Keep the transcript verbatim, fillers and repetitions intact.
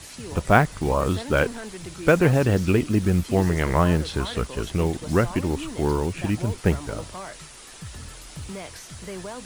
The fact was that Featherhead had lately been forming alliances such as no reputable squirrel should even think of.